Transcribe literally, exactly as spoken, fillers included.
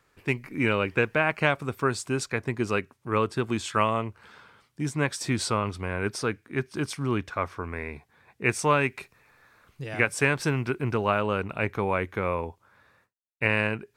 I think, you know, like that back half of the first disc, I think is like relatively strong. These next two songs, man, it's like, it's it's really tough for me. It's like, yeah. you got Samson and, and Delilah and Iko Iko, and